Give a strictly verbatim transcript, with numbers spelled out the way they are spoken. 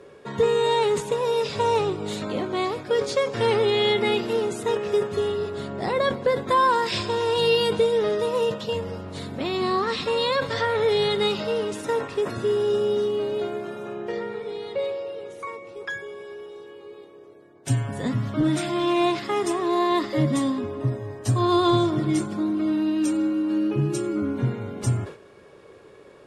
ऐसे है ये मैं कुछ कर नहीं सकती, तड़पता है ये दिल लेकिन मैं आहें भर नहीं सकती। जख्म है हरा हरा और तुम